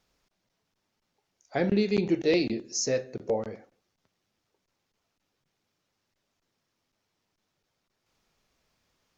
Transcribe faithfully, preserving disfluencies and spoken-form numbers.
"I'm leaving today," said the boy.